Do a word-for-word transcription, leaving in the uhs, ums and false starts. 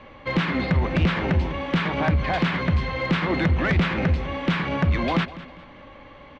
You're so evil, so fantastic, so degrading. You want...